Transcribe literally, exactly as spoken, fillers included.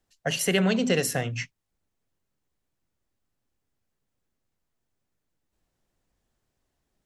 Acho que seria muito interessante.